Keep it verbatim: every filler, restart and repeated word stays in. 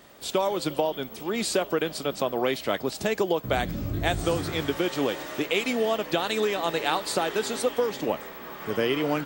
Starr was involved in three separate incidents on the racetrack. Let's take a look back at those individually. The eighty-one of Donnie Lee on the outside. This is the first one. With the eighty-one